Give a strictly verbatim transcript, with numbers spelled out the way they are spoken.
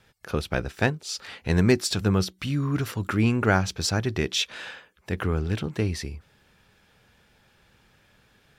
Close by the fence, in the midst of the most beautiful green grass beside a ditch, there grew a little daisy.